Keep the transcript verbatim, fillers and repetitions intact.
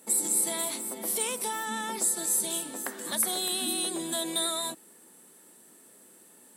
Se quiser ficar sozinho, mas ainda não.